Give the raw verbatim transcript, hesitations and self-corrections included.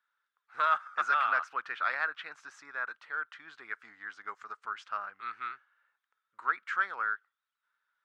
Is a Canucksploitation. I had a chance to see that at Terror Tuesday a few years ago for the first time. Mm-hmm. Great trailer.